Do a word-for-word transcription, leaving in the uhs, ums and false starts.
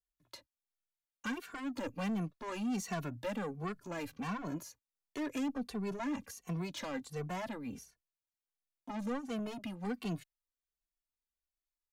I've heard that when employees have a better work-life balance, they're able to relax and recharge their batteries. Although they may be working